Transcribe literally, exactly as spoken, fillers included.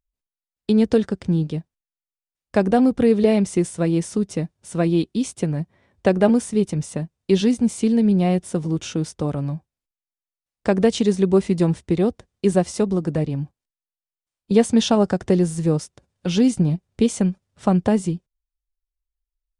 И не только книги. Когда мы проявляемся из своей сути, своей истины, тогда мы светимся, и жизнь сильно меняется в лучшую сторону. Когда через любовь идем вперед и за все благодарим. Я смешала коктейль из звезд, жизни, песен, фантазий.